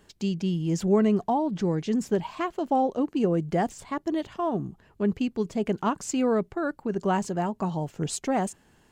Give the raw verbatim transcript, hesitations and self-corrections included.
D D is warning all Georgians that half of all opioid deaths happen at home when people take an Oxy or a Perc with a glass of alcohol for stress.